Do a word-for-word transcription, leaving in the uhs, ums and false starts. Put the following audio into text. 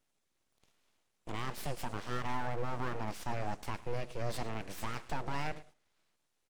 In absence of a hot air removal, I'm going to show you a technique using an X-Acto blade.